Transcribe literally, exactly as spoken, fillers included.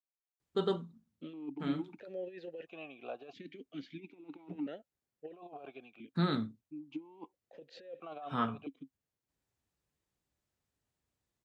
तो तो हुँ। बॉलीवुड का मूवीज़ उभर के नहीं निकला, जैसे जो असली कलाकार हैं ना, वो लोग उभर के निकले। हुँ। जो खुद से अपना काम हाँ। करके जो खुद